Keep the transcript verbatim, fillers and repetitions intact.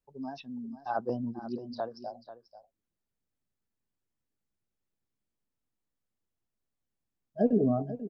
عشان تعبان وبيجيلي مش عارف ايه. ايوه